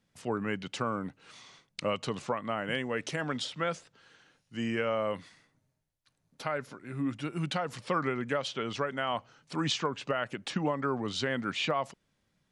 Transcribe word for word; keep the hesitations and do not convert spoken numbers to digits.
before he made the turn uh, to the front nine. Anyway, Cameron Smith, the uh, tied for, who, who tied for third at Augusta, is right now three strokes back at two under with Xander Schauffele.